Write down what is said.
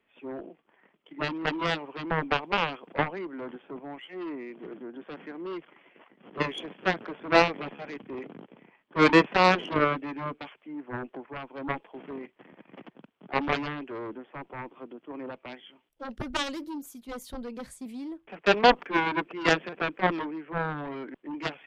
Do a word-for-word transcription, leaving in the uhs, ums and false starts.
qu'il y a une manière vraiment barbare, horrible de se venger, de, de, de s'affirmer. Et j'espère que cela va s'arrêter, que les sages des deux parties vont pouvoir vraiment trouver un moyen de, de s'entendre, de tourner la page. On peut parler d'une situation de guerre civile ? Certainement que depuis un certain temps, nous vivons une guerre